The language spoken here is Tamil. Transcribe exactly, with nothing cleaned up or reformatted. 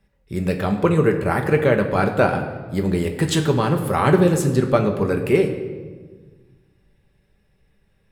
இந்த கம்பெனியோட ட்ராக் ரெக்கார்ட பார்த்தா இவங்க எக்கச்சக்கமான ஃப்ராடு வேலை செஞ்சிருப்பாங்க போல இருக்கே.